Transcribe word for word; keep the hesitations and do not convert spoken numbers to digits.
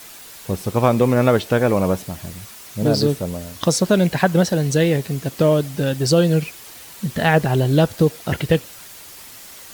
فالثقافة عندهم ان انا بشتغل وانا بسمع حاجة. انا بالظبط. لسه ما خاصة انت حد مثلا زيك، انت بتقعد ديزاينر، انت قاعد على اللابتوب اركيتكت